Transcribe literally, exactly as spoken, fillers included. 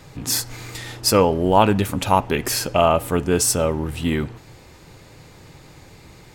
So a lot of different topics uh, for this uh, review.